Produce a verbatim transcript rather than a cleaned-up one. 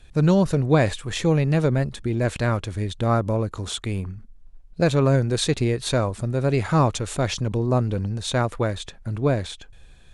The North and West were surely never meant to be left out of his diabolical scheme, let alone the city itself and the very heart of fashionable London in the south-west and west.